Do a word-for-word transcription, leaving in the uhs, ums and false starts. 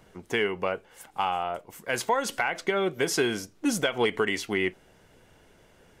too. But uh, as far as packs go, this is this is definitely pretty sweet.